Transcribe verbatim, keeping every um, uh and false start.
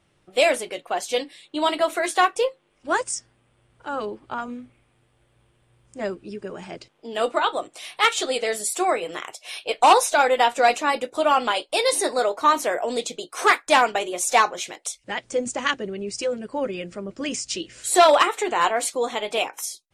There's a good question. You want to go first, Octi? What? Oh, um... No, you go ahead. No problem. Actually, there's a story in that. It all started after I tried to put on my innocent little concert only to be cracked down by the establishment. That tends to happen when you steal an accordion from a police chief. So after that, our school had a dance.